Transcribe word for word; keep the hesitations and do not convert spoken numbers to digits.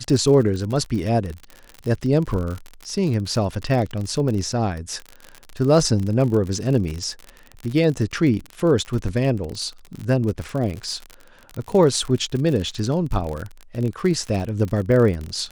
disorders, it must be added that the emperor, seeing himself attacked on so many sides, to lessen the number of his enemies, began to treat first with the Vandals, then with the Franks, a course which diminished his own power and increased that of the barbarians.